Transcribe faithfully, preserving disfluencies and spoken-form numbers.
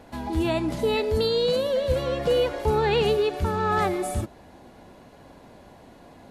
愿甜蜜的回